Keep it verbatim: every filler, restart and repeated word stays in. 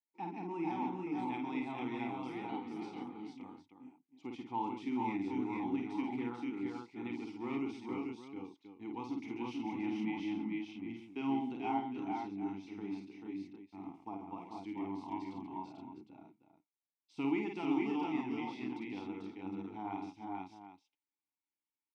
Emily, Emily, Emily, Emily, it's what you call a two-handed, only two characters, and it was rotoscope. It wasn't traditional animation. We filmed actors in this traced Flat Black Studio in Austin, Austin did that. So we had done a little animation together in the past.